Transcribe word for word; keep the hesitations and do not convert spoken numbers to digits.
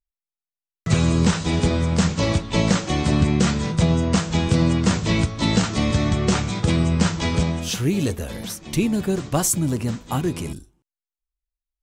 Sri Leathers, T Nagar Bus Nilayam Arugil.